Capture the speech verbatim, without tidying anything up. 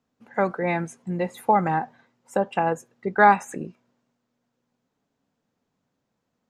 programs in this format, such as Degrassi.